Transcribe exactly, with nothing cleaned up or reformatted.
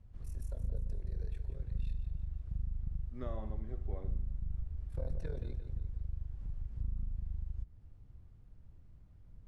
Você sabe da teoria das cores? Não, não me recordo. Foi a teoria